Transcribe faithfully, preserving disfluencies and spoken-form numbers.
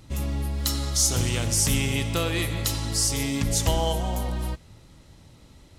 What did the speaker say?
誰人是對是錯？